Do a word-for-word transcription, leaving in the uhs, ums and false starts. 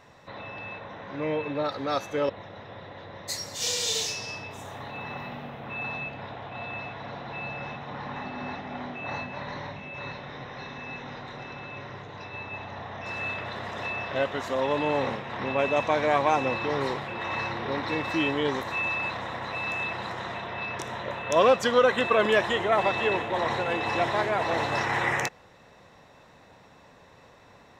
Ну, на, на стояла. É, pessoal, não, não vai dar pra gravar não, porque eu, eu não tenho firmeza. Rolando, segura aqui pra mim aqui, grava aqui, colocando aí, já tá gravando. Né?